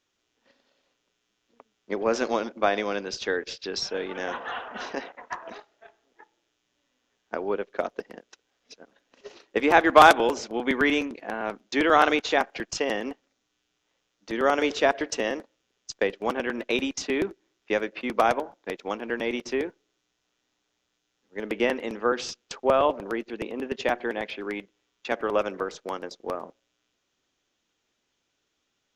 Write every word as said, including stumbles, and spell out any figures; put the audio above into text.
It wasn't one by anyone in this church, just so you know. I would have caught the hint. So, if you have your Bibles, we'll be reading uh, Deuteronomy chapter ten. Deuteronomy chapter ten. It's page one eighty-two. If you have a Pew Bible, page one eighty-two. We're going to begin in verse twelve and read through the end of the chapter and actually read chapter eleven, verse one as well.